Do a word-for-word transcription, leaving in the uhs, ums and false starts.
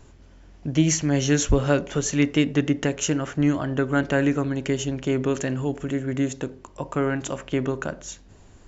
these measures will help facilitate the detection of new underground telecommunication cables and hopefully reduce the occurrence of cable cuts